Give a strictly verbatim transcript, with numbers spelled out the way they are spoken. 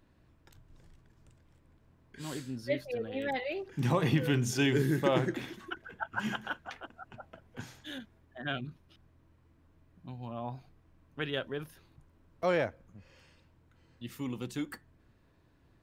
Not even Zeus donated. Not even Zeus, fuck. um, oh well. Ready up, Riv? Oh yeah. You fool of a took.